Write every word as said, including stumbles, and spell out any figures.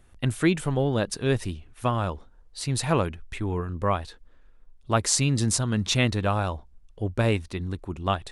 and freed from all that's earthy, vile, seems hallowed, pure and bright, like scenes in some enchanted isle, or bathed in liquid light.